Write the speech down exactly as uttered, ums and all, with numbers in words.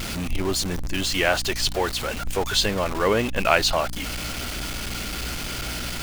and he was an enthusiastic sportsman, focusing on rowing and ice hockey.